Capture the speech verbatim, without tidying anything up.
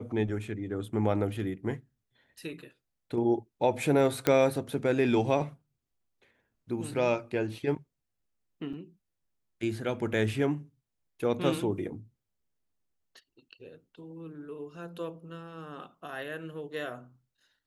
अपने जो शरीर है उसमें, मानव शरीर में। ठीक है। तो ऑप्शन है उसका सबसे पहले लोहा, दूसरा हम्म। कैल्शियम, हम्म। तीसरा पोटेशियम, चौथा हम्म। सोडियम। ठीक है, तो लोहा तो अपना आयन हो गया।